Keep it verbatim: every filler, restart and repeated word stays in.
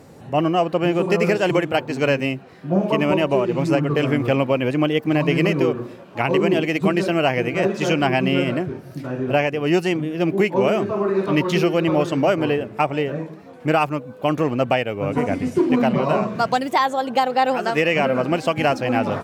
भनौँ न अब तपाईँको त्यतिखेर चाहिँ अलिक बढी प्र्याक्टिस गराएको थिएँ किनभने अब हरिवंश दाइको टेलिफिल्म खेल्नुपर्ने भएपछि मैले एक महिनादेखि नै त्यो घाँटी पनि अलिकति कन्डिसनमा राखेको थिएँ क्या चिसो नखाने होइन राखेको थिएँ अब यो चाहिँ एकदम क्विक भयो अनि चिसोको नि मौसम भयो मैले आफूले मेरो आफ्नो कन्ट्रोलभन्दा बाहिर गयो कि घाँटी त्यो कारणले गर्दा भनेपछि आज अलिक गाह्रो गाह्रो धेरै गाह्रो भएको मैले सकिरहेको छैन आज